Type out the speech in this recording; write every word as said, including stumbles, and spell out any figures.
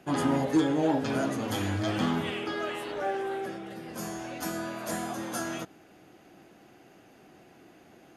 Once more, get along, that's all.